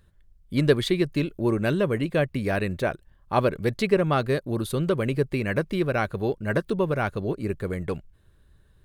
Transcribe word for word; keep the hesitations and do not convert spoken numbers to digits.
இந்த விஷயத்தில் ஒரு நல்ல வழிகாட்டி யாரென்றால் அவர் வெற்றிகரமாக ஒரு சொந்த வணிகத்தை நடத்தியவராகவோ நடத்துபவராகவோ இருக்க வேண்டும்.